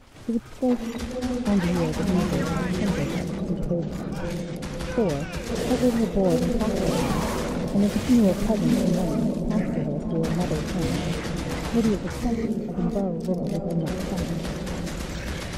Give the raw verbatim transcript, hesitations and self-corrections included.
Toothbrush underneath the handle and table. four. Covering the board and password, and the continual presence and learning after her through another time. Lydia's expression of embarrassed little within that time.